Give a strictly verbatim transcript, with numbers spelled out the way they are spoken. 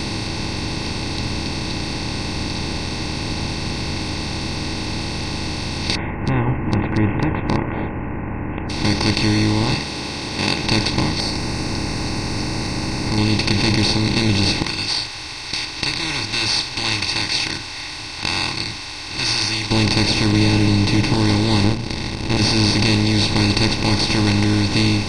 Now, let's create a text box. Right-click your U I, add a text box. I will need to configure some images for this. Take note of this blank texture. Um, this is the blank texture we added in tutorial one. This is again used by the text box to render the